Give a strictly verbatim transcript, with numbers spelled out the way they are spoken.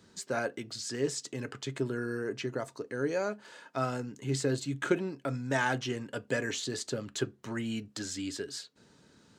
that exist in a particular geographical area. Um, he says you couldn't imagine a better system to breed diseases.